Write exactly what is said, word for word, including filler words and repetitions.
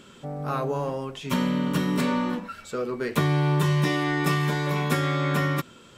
I want you. So it'll be